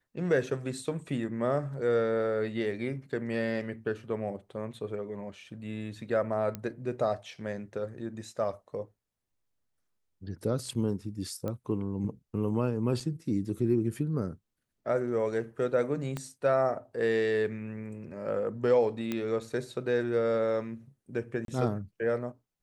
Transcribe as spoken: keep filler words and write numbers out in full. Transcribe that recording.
Invece ho visto un film eh, ieri che mi è, mi è piaciuto molto, non so se lo conosci, di- si chiama De- Detachment, il distacco. Detachment, il distacco, non l'ho ma- non l'ho mai, mai sentito. Che, che film è? Allora, il protagonista è mm, eh, Brody, lo stesso del, ehm, del pianista sul Ah, piano.